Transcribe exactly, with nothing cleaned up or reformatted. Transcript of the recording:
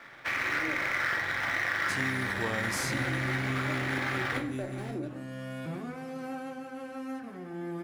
听欢喜。